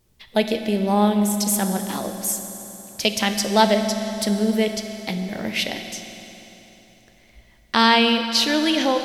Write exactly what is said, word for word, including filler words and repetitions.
like it belongs to someone else. Take time to love it, to move it, and nourish it. I truly hope